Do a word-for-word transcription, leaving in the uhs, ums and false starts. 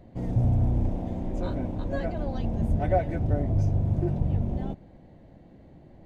It's okay. I'm not gonna like this. I got good brakes.